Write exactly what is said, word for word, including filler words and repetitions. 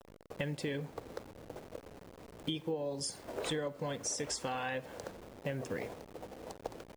M two equals zero point six five M three.